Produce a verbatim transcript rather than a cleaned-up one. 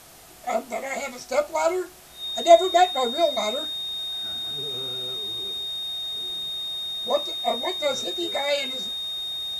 Um, that I have a stepladder? I never met my real ladder. What, the, uh, what does hippie guy and his